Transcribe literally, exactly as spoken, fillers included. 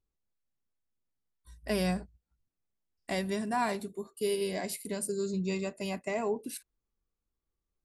É, é verdade, porque as crianças hoje em dia já têm até outros